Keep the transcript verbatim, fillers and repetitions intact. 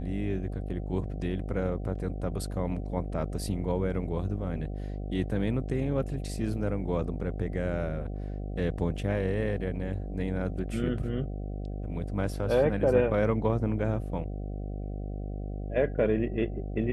ali com aquele corpo dele pra, pra tentar buscar um contato, assim, igual o Aaron Gordon vai, né? E também não tem o atleticismo do Aaron Gordon pra pegar é, ponte aérea, né? Nem nada do tipo. Uhum. É muito mais fácil é, finalizar cara, com o Aaron Gordon no garrafão. É, cara, ele, ele, ele